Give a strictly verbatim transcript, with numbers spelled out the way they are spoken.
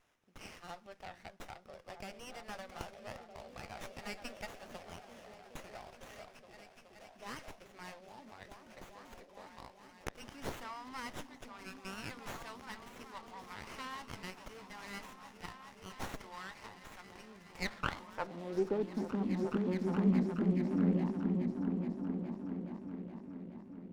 have with our hot chocolate. Like, I need another mug, but oh my gosh. And I think this was only two dollars. So that is my Walmart Christmas decor haul. Thank you so much for joining me. It was so fun to see what Walmart had, and I did notice that each store had something different. Something different.